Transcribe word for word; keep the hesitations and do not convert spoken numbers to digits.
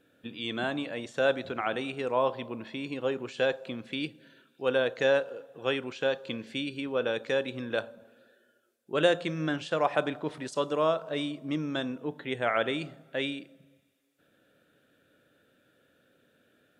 الإيمان أي ثابت عليه راغب فيه غير شاك فيه ولا كا غير شاك فيه ولا كاره له. ولكن من شرح بالكفر صدرا أي ممن أكره عليه أي